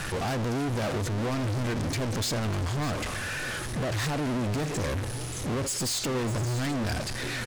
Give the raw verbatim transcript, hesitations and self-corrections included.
Well, I believe that with one hundred ten percent of my heart. But how did we get there? What's the story behind that?